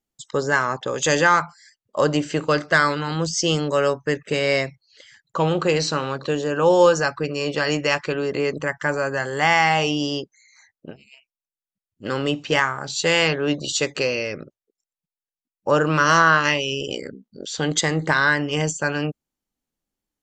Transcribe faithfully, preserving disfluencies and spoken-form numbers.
sposato, cioè già ho difficoltà a un uomo singolo perché comunque io sono molto gelosa, quindi già l'idea che lui rientri a casa da lei mm, non mi piace. Lui dice che ormai sono cent'anni che stanno in